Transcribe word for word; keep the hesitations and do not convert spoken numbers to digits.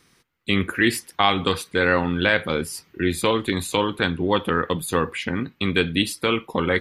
Increased aldosterone levels result in salt and water absorption in the distal collecting